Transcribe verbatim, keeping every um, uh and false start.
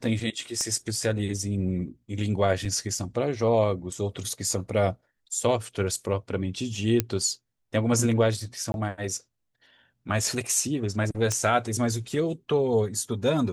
Tem gente que se especializa em, em linguagens que são para jogos, outros que são para softwares propriamente ditos. Tem algumas linguagens que são mais, mais flexíveis, mais versáteis, mas o que eu estou estudando